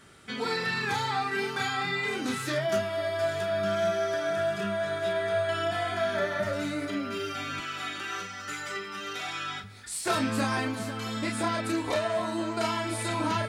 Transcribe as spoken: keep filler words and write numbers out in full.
Sometimes it's hard to hold on, so hard